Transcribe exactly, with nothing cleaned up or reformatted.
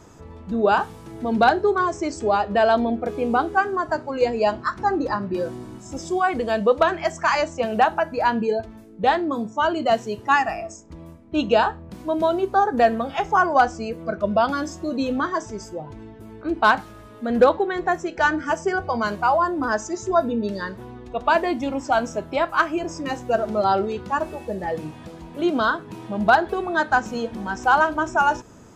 Dua, membantu mahasiswa dalam mempertimbangkan mata kuliah yang akan diambil sesuai dengan beban S K S yang dapat diambil dan memvalidasi K R S. Tiga, memonitor dan mengevaluasi perkembangan studi mahasiswa. Empat, mendokumentasikan hasil pemantauan mahasiswa bimbingan kepada jurusan setiap akhir semester melalui kartu kendali. Lima, membantu mengatasi masalah-masalah